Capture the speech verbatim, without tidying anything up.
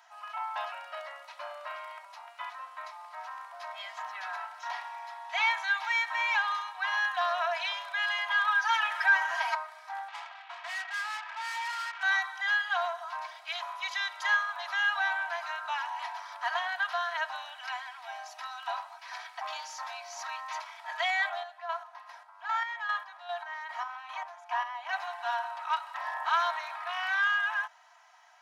There's a whippy old willow, he really knows how to cry. And I'd cry on my pillow if you should tell me farewell and goodbye. A lullaby a birdland whisper low, a kiss me sweet, and then we'll go flying off to birdland high in the sky up above. Oh, I'll be